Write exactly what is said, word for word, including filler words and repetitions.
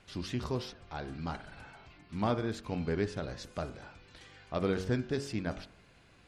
sus hijos al mar, madres con bebés a la espalda, adolescentes sin abs-